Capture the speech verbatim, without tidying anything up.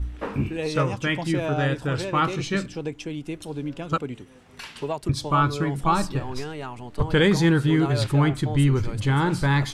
So thank you for that uh, sponsorship. Sponsoring the podcast. Today's interview is going to be with John Baxter.